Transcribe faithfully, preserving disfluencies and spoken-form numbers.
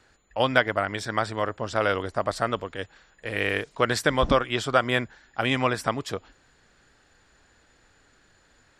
Honda, que para mí es el máximo responsable de lo que está pasando, porque eh, con este motor, y eso también a mí me molesta mucho,